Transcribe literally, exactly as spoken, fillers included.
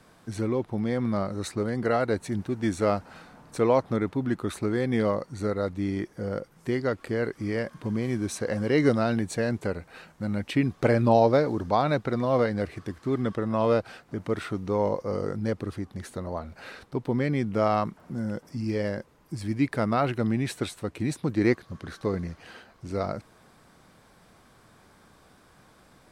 zelo pomembno za Slovenj Gradec in tudi za celotno Republiko Slovenijo zaradi tega, ker je, pomeni, da se en regionalni center na način prenove, urbane prenove in arhitekturne prenove, da je prišel do neprofitnih stanovanj. To pomeni, da je z vidika našega ministrstva, ki nismo direktno pristojni za